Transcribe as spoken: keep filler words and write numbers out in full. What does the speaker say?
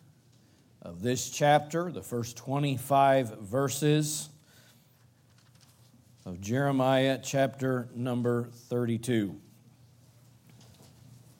of this chapter, the first twenty-five verses of Jeremiah chapter number thirty-two.